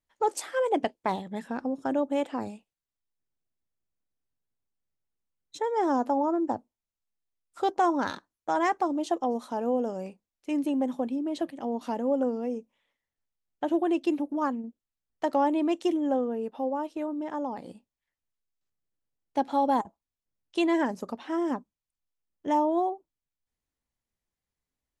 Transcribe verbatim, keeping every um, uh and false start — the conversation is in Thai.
รสชาติมันแปลกๆไหมคะอะโวคาโดประเทศไทยใช่ไหมคะตองว่ามันแบบคือตองอะตอนแรกตองไม่ชอบอะโวคาโดเลยจริงๆเป็นคนที่ไม่ชอบกินอะโวคาโดเลยแล้วทุกวันนี้กินทุกวันแต่ก่อนอันนี้ไม่กินเลยเพราะว่าคิดว่ามันไม่อร่อยแต่พอแบบกินอาหารสุขภาพแล้ว